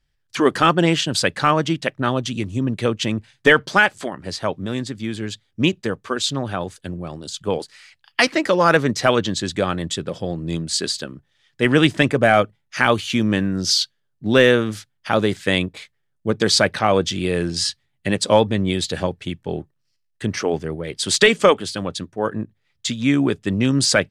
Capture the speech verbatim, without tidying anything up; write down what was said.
Through a combination of psychology, technology, and human coaching, their platform has helped millions of users meet their personal health and wellness goals. I think a lot of intelligence has gone into the whole Noom system. They really think about how humans live, how they think, what their psychology is, and it's all been used to help people control their weight. So stay focused on what's important to you with the Noom Psych-